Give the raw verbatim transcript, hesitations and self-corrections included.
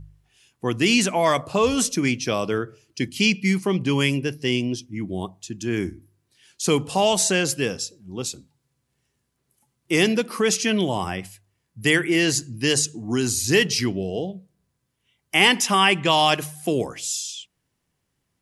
For these are opposed to each other to keep you from doing the things you want to do. So Paul says this, listen, in the Christian life, there is this residual anti-God force.